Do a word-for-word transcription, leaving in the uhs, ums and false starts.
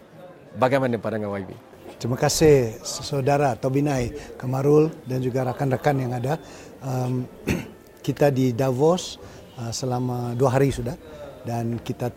Bagaimana pandangan Y B? Terima kasih saudara Tobinai Kamarul dan juga rakan-rakan yang ada. Um, kita di Davos uh, selama dua hari sudah dan kita